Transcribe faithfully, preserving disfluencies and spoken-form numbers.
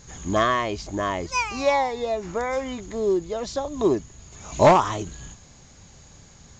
Nice, nice. Yeah, yeah, very good. You're so good. Oh, I